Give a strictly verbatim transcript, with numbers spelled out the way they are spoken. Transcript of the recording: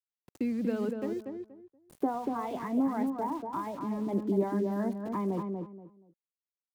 to the listeners? So, hi, I'm Marissa. I am an E R nurse. I'm a